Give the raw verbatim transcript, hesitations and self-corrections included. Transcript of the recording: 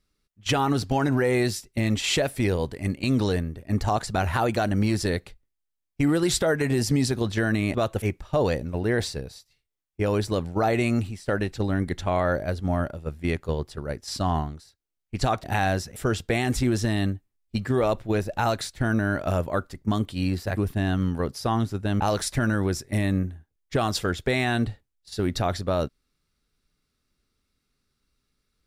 John was born and raised in Sheffield in England and talks about how he got into music. He really started his musical journey about the, a poet and a lyricist. He always loved writing. He started to learn guitar as more of a vehicle to write songs. He talked as first bands he was in. He grew up with Alex Turner of Arctic Monkeys, acted with him, wrote songs with him. Alex Turner was in John's first band, so he talks about